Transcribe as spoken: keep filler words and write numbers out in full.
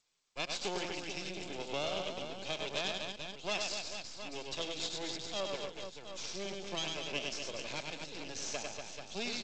That story continues to above, and we'll cover that. Plus, we will tell you stories of other true crime events that have happened in the South. Please